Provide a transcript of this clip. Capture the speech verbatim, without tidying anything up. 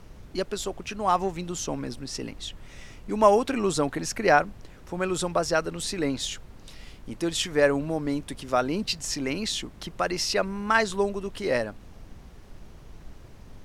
e a pessoa continuava ouvindo o som mesmo em silêncio. E uma outra ilusão que eles criaram foi uma ilusão baseada no silêncio. Então eles tiveram um momento equivalente de silêncio que parecia mais longo do que era.